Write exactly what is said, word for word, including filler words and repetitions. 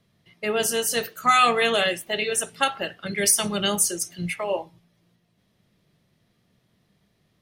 It was as if Carl realized that he was a puppet under someone else's control.